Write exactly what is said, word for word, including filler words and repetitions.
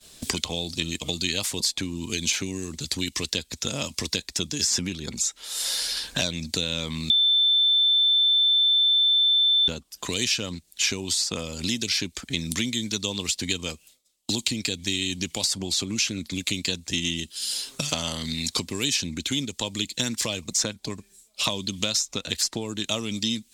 put all the all the efforts to ensure that we protect uh, protect the civilians, and um, that Croatia shows uh, leadership in bringing the donors together, looking at the, the possible solution, looking at the um, cooperation between the public and private sector, how to best explore the R and D